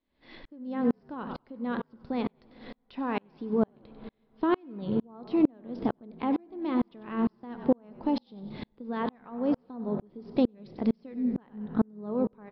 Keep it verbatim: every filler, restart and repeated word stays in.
whom young Scott could not supplant, try as he would. Finally, Walter noticed that whenever the master asked that boy a question, the latter always fumbled with his fingers at a certain button on the lower part